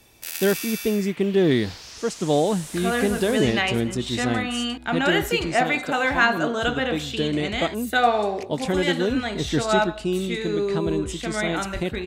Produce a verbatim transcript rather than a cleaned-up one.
There are a few things you can do. First of all, you Colors can donate really nice to In Situ Science. I'm noticing every color has a little bit of sheen in it, button. So alternatively, like if you're super keen, you can become an In Situ Science patron.